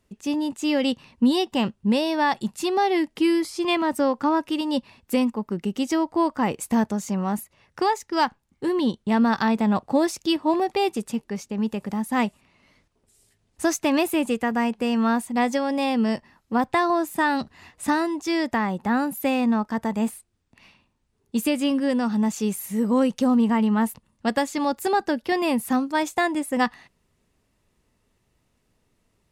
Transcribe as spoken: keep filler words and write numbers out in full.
いちにちより三重県明和いちまるきゅうシネマズを皮切りに全国劇場公開スタートします。詳しくは海山間の公式ホームページチェックしてみてください。そしてメッセージいただいています。ラジオネームわたおさん、さんじゅうだい男性の方です。伊勢神宮の話すごい興味があります。私も妻と去年参拝したんですが